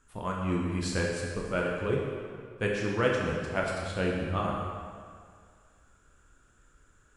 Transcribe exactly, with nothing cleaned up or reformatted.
Find you, he said sympathetically, that your regiment has to stay behind.